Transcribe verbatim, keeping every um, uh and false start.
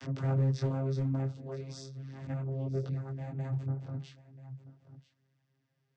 I'm proud until I was in my forties, and I'm a little bit beyond that now.